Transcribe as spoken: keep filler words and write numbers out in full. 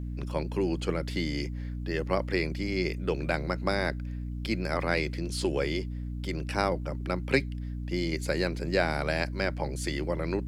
ของครูชลธีโดยเฉพาะเพลงที่โด่งดังมากๆกินอะไรถึงสวยกินข้าวกับน้ำพริกที่สายันสัญญาและแม่ผ่องศรีวรนุช